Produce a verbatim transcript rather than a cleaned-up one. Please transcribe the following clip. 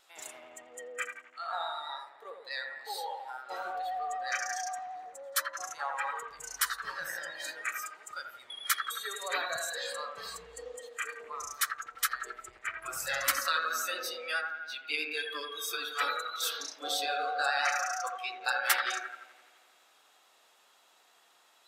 Ah, problemas. Ah, muitos problemas. Minha avó tem muitos problemas. Você nunca viu. Um dia eu vou largar essas fotos. Você não sabe o sentimento de perder todos os seus manos. Desculpa o cheiro da erva, porque tá me